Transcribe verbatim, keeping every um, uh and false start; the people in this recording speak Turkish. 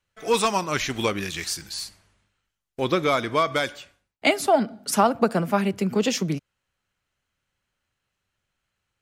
O zaman aşı bulabileceksiniz. O da galiba belki. En son Sağlık Bakanı Fahrettin Koca şu bilgi